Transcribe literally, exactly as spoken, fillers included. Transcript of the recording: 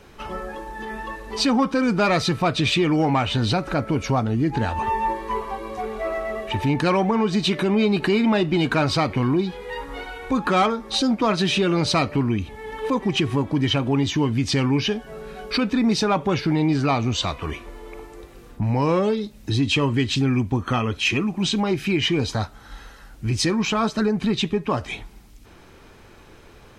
Se hotărâ dar a se face și el om așezat ca toți oamenii de treabă. Și fiindcă românul zice că nu e nicăieri mai bine ca în satul lui, păcal se întoarce și el în satul lui. Făcu ce făcu, deși agonisi o vițelușă și-o trimise la pășuneniți la azul satului. Măi, ziceau vecinii lui Păcală, ce lucru să mai fie și ăsta? Vițelușa asta le întrece pe toate.